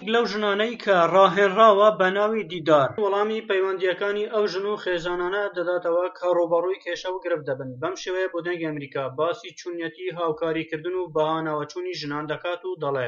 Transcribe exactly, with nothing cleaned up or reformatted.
لەو ژنانەی کە ڕاهێنراوە بە ناوی دیدار وەڵامی پەیوەندیەکانی ئەو ژن و خێزانانە دەداتەوە کە ڕووبەڕووی کێشە و گرفت دەبن. بەم شێوەیە بۆ دەنگی ئەمریکا باسی چوونەتی هاوکاریکردن و بەهاناوەچوونی ژنان دەکات و دەڵێت